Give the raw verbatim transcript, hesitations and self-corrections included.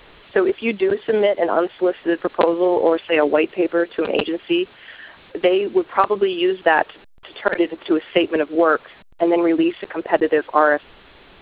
So if you do submit an unsolicited proposal or, say, a white paper to an agency, they would probably use that to turn it into a statement of work and then release a competitive R F